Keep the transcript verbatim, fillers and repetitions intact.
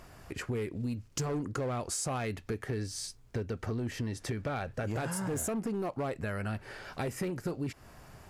which we we don't go outside because the the pollution is too bad. That yeah. that's there's something not right there, and I I think that we